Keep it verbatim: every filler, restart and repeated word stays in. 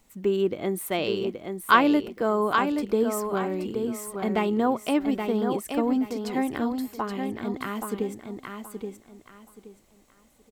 Speed and say, Speed and say I let go of I let today's go worries, today's worries, and I know everything know is going to turn out fine and as it is and as it is and as it is.